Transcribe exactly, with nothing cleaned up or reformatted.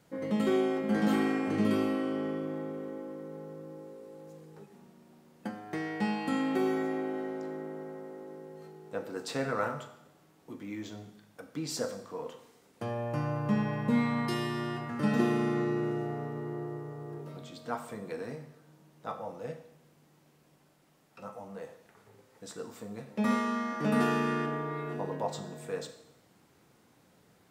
Then for the turnaround, we'll be using a B seven chord. Which is that finger there, that one there, and that one there. This little finger on the bottom of the first